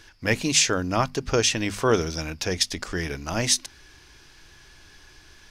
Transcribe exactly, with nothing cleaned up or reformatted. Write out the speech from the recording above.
making sure not to push any further than it takes to create a nice